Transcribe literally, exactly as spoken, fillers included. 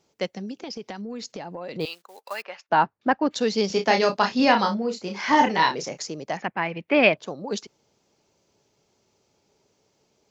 että miten sitä muistia voi niin kuin oikeastaan, mä kutsuisin sitä jopa hieman muistin härnäämiseksi, mitä sä Päivi teet sun muistin.